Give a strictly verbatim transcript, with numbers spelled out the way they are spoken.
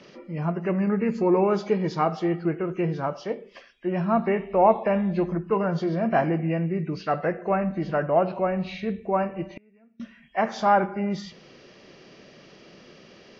यहाँ पे community followers के हिसाब से, ट्विटर के हिसाब से, तो यहाँ पे टॉप टेन जो क्रिप्टो करेंसीज हैं, पहले बी एन बी, दूसरा बिटकॉइन, तीसरा doge coin, ship coin, Ethereum, x R P,